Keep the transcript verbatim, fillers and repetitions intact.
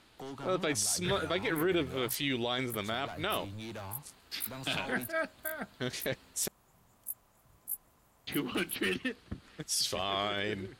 Well, if I sm if I get rid of a few lines of the map, no. Okay. two hundred. It's fine.